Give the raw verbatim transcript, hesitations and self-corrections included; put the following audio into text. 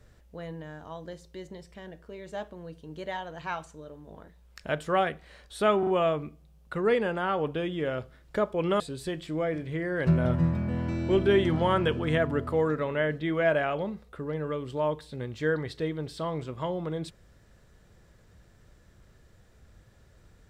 when uh, all this business kind of clears up and we can get out of the house a little more. That's right. So um, Karina and I will do you a couple numbers situated here, and uh, we'll do you one that we have recorded on our duet album, Karina Rose Logston and Jeremy Stevens, Songs of Home and Inspiration.